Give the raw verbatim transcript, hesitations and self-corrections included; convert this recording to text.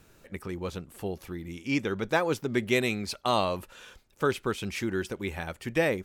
technically wasn't full three D either, but that was the beginnings of first-person shooters that we have today.